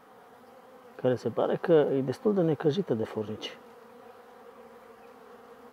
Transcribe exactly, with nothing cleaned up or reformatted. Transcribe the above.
care se pare că e destul de necăjită de furnici.